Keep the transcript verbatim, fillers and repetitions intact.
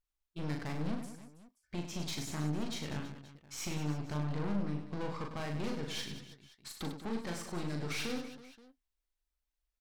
И, наконец, к пяти часам вечера, сильно утомленный, плохо пообедавший, с тупой тоской на душе,